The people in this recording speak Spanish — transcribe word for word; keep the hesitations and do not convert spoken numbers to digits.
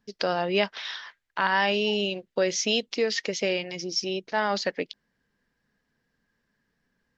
si todavía hay pues sitios que se necesita o se requiere